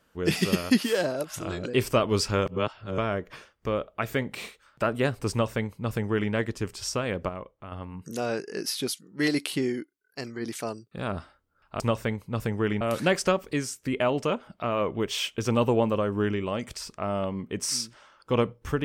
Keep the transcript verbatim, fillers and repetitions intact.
with uh, yeah, absolutely. Uh, if that was her, her bag. But I think that yeah, there's nothing nothing really negative to say about. Um, no, it's just really cute and really fun. Yeah. Uh, nothing, nothing really. Uh, next up is The Elder, uh, which is another one that I really liked. Um, it's mm. got a pretty